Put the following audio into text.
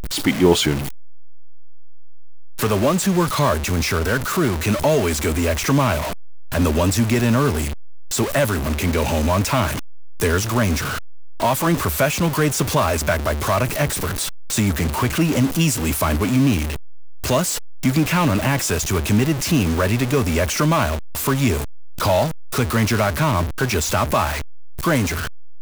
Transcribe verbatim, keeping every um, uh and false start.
Speak to you all soon. For the ones who work hard to ensure their crew can always go the extra mile, and the ones who get in early so everyone can go home on time, there's Grainger, offering professional-grade supplies backed by product experts so you can quickly and easily find what you need. Plus, you can count on access to a committed team ready to go the extra mile for you. Call, click Grainger dot com, or just stop by. Grainger,